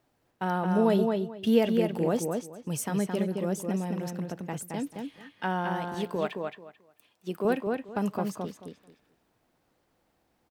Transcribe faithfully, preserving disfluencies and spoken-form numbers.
А, мой, мой первый, первый гость, гость, мой самый первый, первый гость на моем русском подкасте, подкасте а, Егор. Егор, Егор Панковский. Панковский.